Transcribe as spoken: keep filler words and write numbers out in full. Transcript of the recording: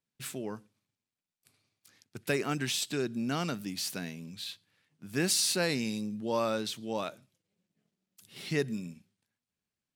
four. But they understood none of these things. This saying was what? Hidden